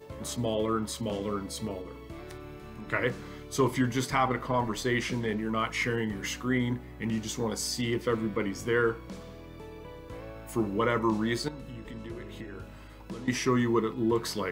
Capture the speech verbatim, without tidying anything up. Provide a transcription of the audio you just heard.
smaller and smaller and smaller. Okay, so if you're just having a conversation and you're not sharing your screen and you just want to see if everybody's there for whatever reason, you can do it here. Let me show you what it looks like.